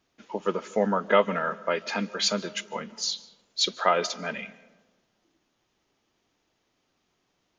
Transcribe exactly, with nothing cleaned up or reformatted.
over the former governor by ten percentage points surprised many.